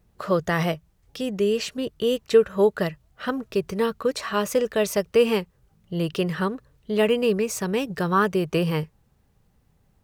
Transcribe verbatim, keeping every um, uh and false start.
होता है कि देश में एकजुट होकर हम कितना कुछ हासिल कर सकते हैं, लेकिन हम लड़ने में समय गँवा देते हैं।